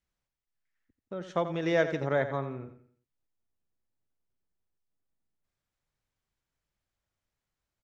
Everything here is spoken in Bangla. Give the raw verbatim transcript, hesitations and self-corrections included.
তো সব মিলিয়ে আর কি ধরো এখন